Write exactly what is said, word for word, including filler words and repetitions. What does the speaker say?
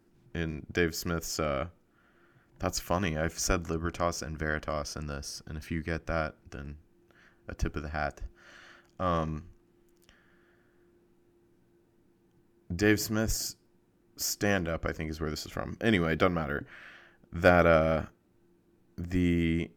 in Dave Smith's, uh, that's funny. I've said Libertas and Veritas in this, and if you get that, then a tip of the hat. Um, Dave Smith's stand-up, I think, is where this is from. Anyway, it doesn't matter. That uh, the